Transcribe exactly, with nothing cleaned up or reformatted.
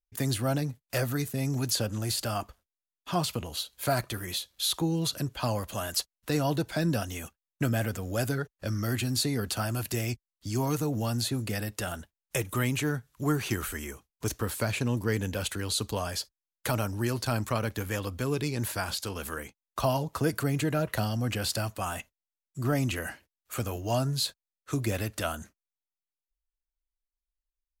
things running, everything would suddenly stop. Hospitals, factories, schools, and power plants, they all depend on you. No matter the weather, emergency, or time of day, you're the ones who get it done. At Grainger, we're here for you with professional-grade industrial supplies. Count on real-time product availability and fast delivery. Call, click Grainger dot com, or just stop by. Grainger, for the ones who get it done.